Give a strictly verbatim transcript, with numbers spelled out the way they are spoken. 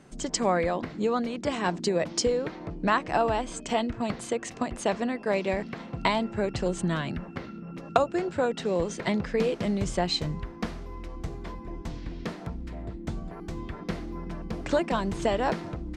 tutorial, you will need to have Duet two, Mac O S ten point six point seven or greater, and Pro Tools nine. Open Pro Tools and create a new session. Click on Setup,